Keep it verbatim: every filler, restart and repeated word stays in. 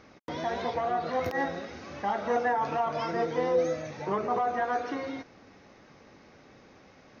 করার জন্য তার জন্য আমরা আপনাদেরকে ধন্যবাদ জানাচ্ছি।